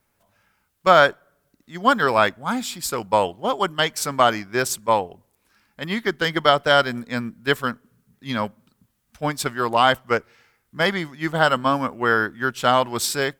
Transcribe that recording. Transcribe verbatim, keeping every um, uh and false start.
But you wonder, like, why is she so bold? What would make somebody this bold? And you could think about that in, in different, you know, points of your life, but maybe you've had a moment where your child was sick